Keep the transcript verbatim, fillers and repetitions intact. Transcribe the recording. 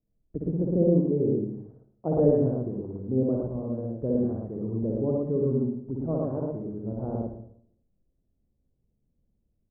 Because the thing is, I don't have children. Me and my partner don't have children. We don't want children. We can't have children. I've had